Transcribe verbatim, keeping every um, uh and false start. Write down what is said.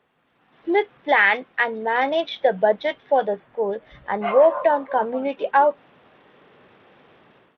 Smith planned and managed the budget for the school and worked on community outreach.